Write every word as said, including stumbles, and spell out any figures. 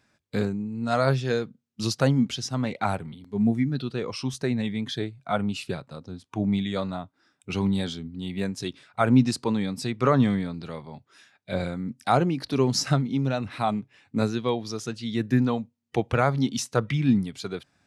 Na razie zostańmy przy samej armii, bo mówimy tutaj o szóstej największej armii świata. To jest pół miliona żołnierzy mniej więcej, armii dysponującej bronią jądrową. Armii, którą sam Imran Khan nazywał w zasadzie jedyną poprawnie i stabilnie przede wszystkim